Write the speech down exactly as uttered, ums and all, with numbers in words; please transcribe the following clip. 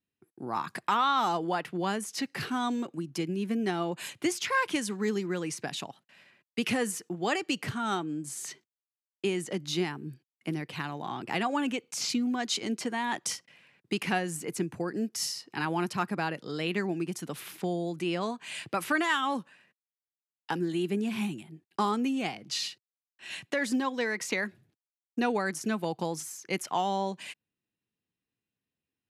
rock. Ah, what was to come, we didn't even know. This track is really, really special because what it becomes is a gem in their catalog. I don't want to get too much into that because it's important and I want to talk about it later when we get to the full deal. But for now, I'm leaving you hanging on the edge. There's no lyrics here, no words, no vocals. It's all